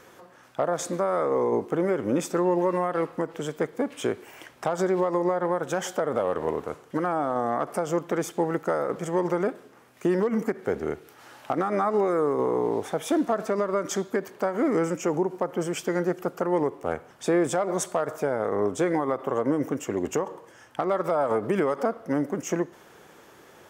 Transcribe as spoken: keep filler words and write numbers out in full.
Арасында премьер-министр болған бар, өкіметті жетектепші, тажрибалылары бар, жаштары да бар болуды. Мына Ата жұрт республика бір болды әле, кейін бөлім кетпеді. Анан ал совсем партиялардан шығып кетіп тағы өзінше группа түзіп іштеген депутаттар болып отпай. Себебі жалғыз партия жеңіп ала тұрған мүмкіншілігі жоқ. Алардағы біліп атат, мүмкіншілік